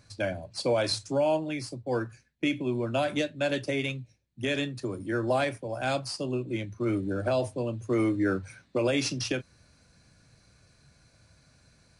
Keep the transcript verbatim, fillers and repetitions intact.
down. So I strongly support people who are not yet meditating, get into it. Your life will absolutely improve. Your health will improve. Your relationship